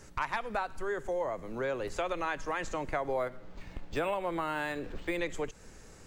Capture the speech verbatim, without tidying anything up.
I have about three or four of them, really. Southern Nights, Rhinestone Cowboy, Gentleman of Mine, Phoenix, which